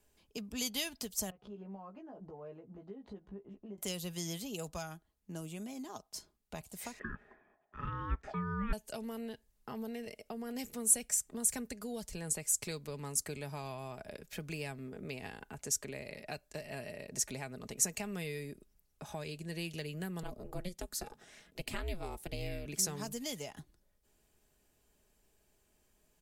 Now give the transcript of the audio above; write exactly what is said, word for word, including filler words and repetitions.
Blir du typ så här kill i magen då? Eller blir du typ lite revirig och bara no you may not, back the fuck? Att om man, om man, är, om man är på en sex... Man ska inte gå till en sexklubb om man skulle ha problem med att det skulle, att, äh, det skulle hända någonting. Sen kan man ju ha egna regler innan man går dit också. Det kan ju vara, för det är ju liksom... Hade ni det?